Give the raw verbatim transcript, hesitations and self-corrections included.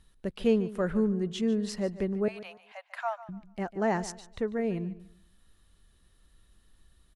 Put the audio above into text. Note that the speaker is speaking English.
The king for whom the Jews had been waiting had come at last to reign.